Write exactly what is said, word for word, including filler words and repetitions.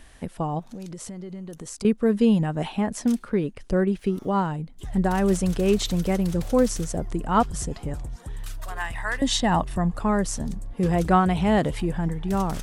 Nightfall, we descended into the steep ravine of a handsome creek thirty feet wide, and I was engaged in getting the horses up the opposite hill when I heard a shout from Carson, who had gone ahead a few hundred yards.